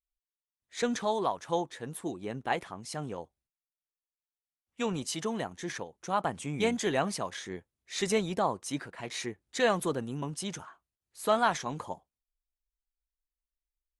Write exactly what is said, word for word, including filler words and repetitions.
生抽、老抽、陈醋、盐、白糖、香油。用你其中两只手抓拌均匀，腌制两小时，时间一到即可开吃。这样做的柠檬鸡爪，酸辣爽口。